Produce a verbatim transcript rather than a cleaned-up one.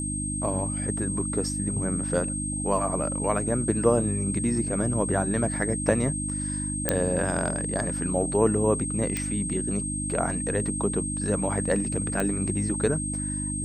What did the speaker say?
اه، حتة البودكاست دي مهمة فعلا. وعلى وعلى جنب اللغة الإنجليزي كمان هو بيعلمك حاجات تانية. آه يعني في الموضوع اللي هو بيتناقش فيه بيغنيك عن قراية الكتب، زي ما واحد قال لي كان بيتعلم إنجليزي وكده.